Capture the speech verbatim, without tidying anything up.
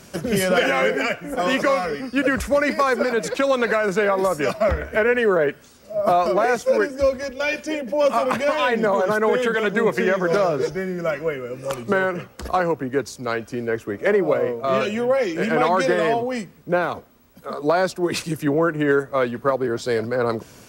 Yeah, you, go, you do twenty-five minutes killing the guy to say I love you. At any rate, uh, last week he's gonna get nineteen points in the game. I know, and I know what you're gonna do if he ever does. And then you're like, wait, wait, I'm only man, joking. I hope he gets nineteen next week. Anyway, oh, uh, yeah, you're right. He might our get game, it all week. Now, uh, last week, if you weren't here, uh, you probably are saying, man, I'm